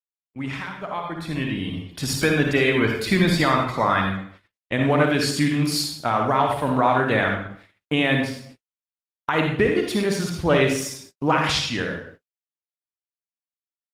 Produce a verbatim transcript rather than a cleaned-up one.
We have the opportunity to spend the day with Tunis Jan Klein and one of his students, uh, Ralph from Rotterdam. And I'd been to Tunis's place last year.